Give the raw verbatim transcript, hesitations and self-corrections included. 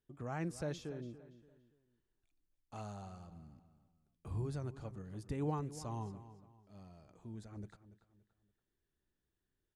A grind session. Um, who was on the cover? It was Daewon Song, uh, who was on the cover.